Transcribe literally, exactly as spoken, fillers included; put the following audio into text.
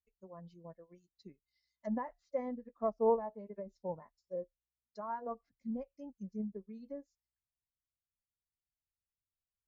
pick the ones you want to read to. And that's standard across all our database formats. The dialog for connecting is in the readers.